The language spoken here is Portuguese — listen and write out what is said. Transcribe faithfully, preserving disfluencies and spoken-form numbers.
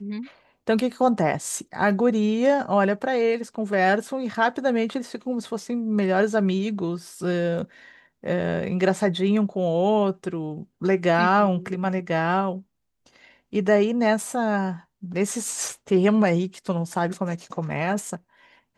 Uhum. Então, o que que acontece? A guria olha pra eles, conversam e rapidamente eles ficam como se fossem melhores amigos, eh, eh, engraçadinho um com o outro, legal, um Uhum. clima legal. E daí, nessa, nesse sistema aí que tu não sabe como é que começa.